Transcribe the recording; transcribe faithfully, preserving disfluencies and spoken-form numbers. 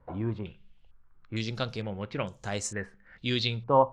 友人。友人関係ももちろん大切です。友人と